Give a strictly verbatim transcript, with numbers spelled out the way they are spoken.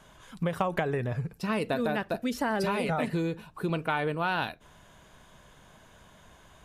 ไม่เข้ากันเลยนะใช่แต่แต่วิชาเลยใช่แต่คือคือมันกลายเป็นว่า